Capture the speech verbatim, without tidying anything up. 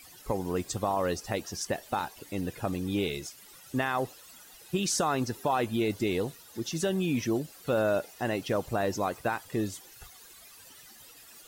probably Tavares takes a step back in the coming years. Now, he signs a five-year deal, which is unusual for N H L players like that, because